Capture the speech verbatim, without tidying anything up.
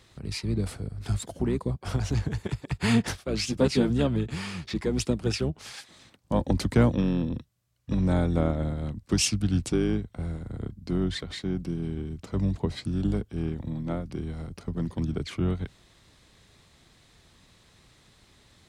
les C V doivent, doivent crouler, quoi. Enfin, je sais pas, tu vas me dire, mais j'ai quand même cette impression. En, en tout cas, on, on a la possibilité euh, de chercher des très bons profils et on a des euh, très bonnes candidatures.